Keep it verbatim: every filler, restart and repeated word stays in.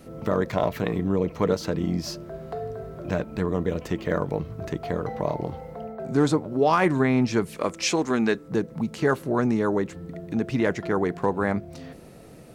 very confident. He really put us at ease that they were going to be able to take care of him and take care of the problem. There's a wide range of, of children that, that we care for in the airway, in the pediatric airway program.